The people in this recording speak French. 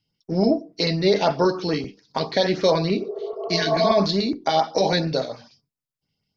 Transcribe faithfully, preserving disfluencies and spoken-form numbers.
Wu est né à Berkeley, en Californie et a grandi à Orinda.